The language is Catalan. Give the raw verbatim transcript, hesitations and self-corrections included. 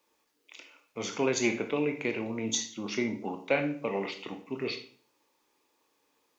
L'Església catòlica era una institució important per a l'estructura social.